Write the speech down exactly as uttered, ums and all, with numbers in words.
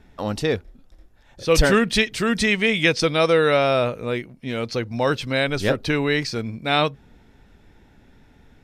That one too. So Turn- True T- True T V gets another uh, like you know it's like March Madness yep. for two weeks, and now